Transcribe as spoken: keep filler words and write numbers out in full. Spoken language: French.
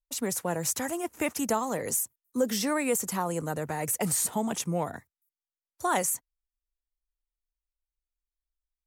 cashmere sweater starting at fifty dollars, luxurious Italian leather bags, and so much more. Plus,